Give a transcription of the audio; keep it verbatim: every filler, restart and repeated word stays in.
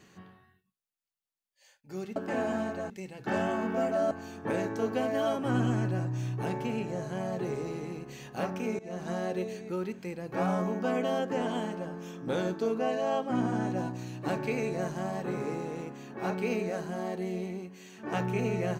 गोरी प्यारा तेरा गाँव बड़ा, मैं तो गया मारा आके यहाँ रे, आके यहाँ रे। गोरी तेरा गाँव बड़ा प्यारा, मैं तो गया मारा आके यहाँ रे, आके यहाँ रे, आके यहाँ।